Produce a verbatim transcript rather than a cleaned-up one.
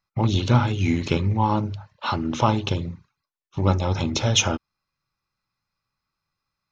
我而家喺愉景灣蘅輝徑，附近有停車場